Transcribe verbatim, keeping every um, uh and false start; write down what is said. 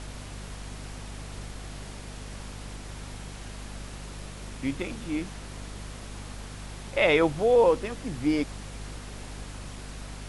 Entendi. É, eu vou... Eu tenho que ver.